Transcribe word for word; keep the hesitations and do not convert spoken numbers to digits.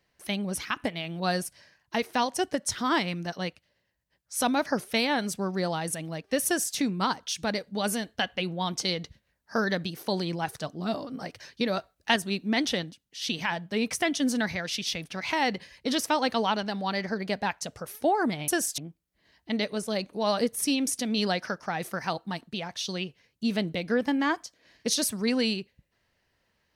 thing was happening was I felt at the time that like some of her fans were realizing like this is too much, but it wasn't that they wanted her to be fully left alone. Like, you know, as we mentioned, she had the extensions in her hair. She shaved her head. It just felt like a lot of them wanted her to get back to performing. And it was like, well, it seems to me like her cry for help might be actually even bigger than that. It's just really